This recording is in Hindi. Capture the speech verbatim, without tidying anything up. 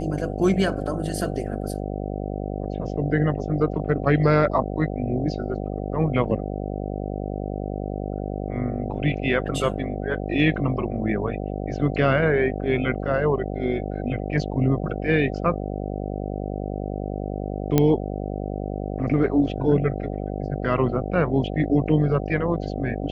मतलब कोई भी आप बताओ, मुझे सब देखना पसंद। अच्छा, सब देखना पसंद है तो फिर भाई मैं आपको एक मूवी सजेस्ट करता हूँ, लवर। गुरी की है, पंजाबी मूवी है, एक नंबर मूवी है भाई। इसमें क्या है, एक लड़का है और एक लड़की स्कूल में पढ़ते हैं एक साथ। तो मतलब उसको लड़के को लड़की से प्यार हो जाता है, वो उसकी ऑटो में जाती है ना, वो जिसमें